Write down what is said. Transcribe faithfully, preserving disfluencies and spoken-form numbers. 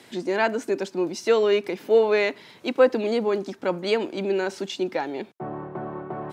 жизнерадостные, то, что мы веселые, кайфовые, и поэтому не было никаких проблем именно с учениками.